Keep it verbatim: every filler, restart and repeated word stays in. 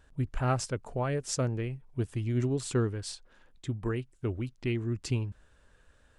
We passed a quiet Sunday with the usual service to break the weekday routine.